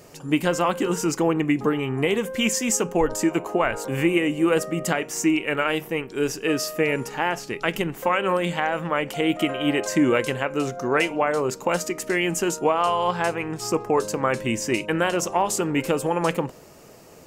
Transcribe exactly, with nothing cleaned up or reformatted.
because Oculus is going to be bringing native P C support to the Quest via U S B Type C, and I think this is fantastic. I can finally have my cake and eat it too. I can have those great wireless Quest experiences while having support to my P C. And that is awesome because one of my complaints